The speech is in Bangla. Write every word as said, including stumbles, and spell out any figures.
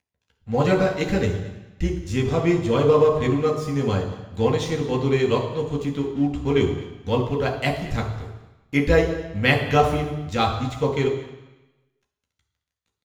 মজাটা এখানেই, ঠিক যেভাবে জয় বাবা ফেলুনাথ সিনেমায় গণেশের বদলে রত্নখচিত উট হলেও গল্পটা একই থাকত। এটাই ম্যাকগাফিন যা হিচককের